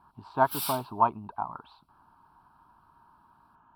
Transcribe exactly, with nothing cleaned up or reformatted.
His sacrifice whitened ours.